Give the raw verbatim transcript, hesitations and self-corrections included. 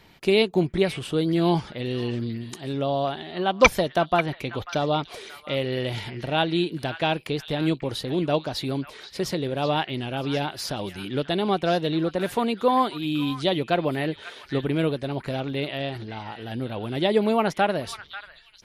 que cumplía su sueño el, en, lo, en las doce etapas que costaba el Rally Dakar, que este año por segunda ocasión se celebraba en Arabia Saudí. Lo tenemos a través del hilo telefónico y Yayo Carbonell, lo primero que tenemos que darle es la, la enhorabuena. Yayo, muy buenas tardes.